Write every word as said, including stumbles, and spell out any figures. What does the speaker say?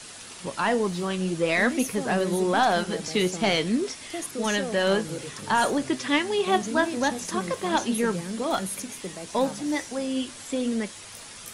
Well, I will join you there because I would love to attend one of those. Uh, with the time we have left, let's talk about your book, Ultimately Seeing the